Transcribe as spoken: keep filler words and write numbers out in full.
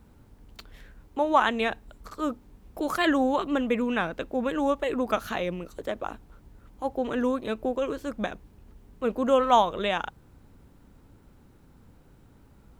เมื่อวานเนี้ยคือกูแค่รู้ว่ามันไปดูหนังแต่กูไม่รู้ว่าไปดูกับใครมึงเข้าใจปะพอกูมารู้อย่างเงี้ยกูก็รู้สึกแบบเหมือนกูโดนหลอกเลยอะ